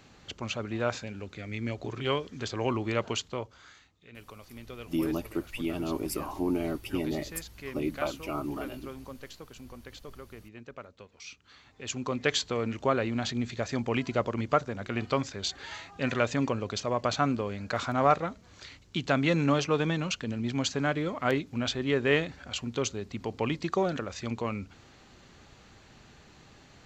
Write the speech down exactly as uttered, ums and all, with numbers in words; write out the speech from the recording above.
responsabilidad en lo que a mí me ocurrió, desde luego lo hubiera puesto en el conocimiento del juez. The electric piano is a Hohner pianette played by John Lennon. Dentro de un contexto que es un contexto creo que evidente para todos. Es un contexto en el cual hay una significación política por mi parte en aquel entonces en relación con lo que estaba pasando en Caja Navarra, y también no es lo de menos que en el mismo escenario hay una serie de asuntos de tipo político en relación con